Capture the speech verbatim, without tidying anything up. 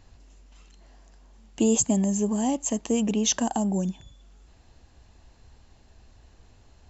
песня называется ты гришка огонь